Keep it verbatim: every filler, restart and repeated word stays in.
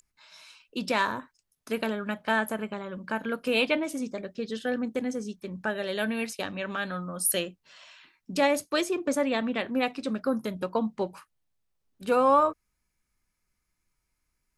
y ya, regalarle una casa, regalarle un carro, lo que ella necesita, lo que ellos realmente necesiten, pagarle la universidad a mi hermano, no sé. Ya después sí empezaría a mirar, mira que yo me contento con poco. Yo